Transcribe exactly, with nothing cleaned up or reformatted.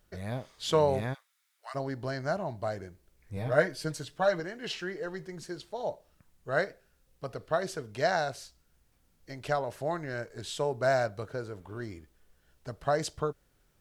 Yeah. So yeah. why don't we blame that on Biden? Yeah. Right? Since it's private industry, everything's his fault, right? But the price of gas in California is so bad because of greed. The price per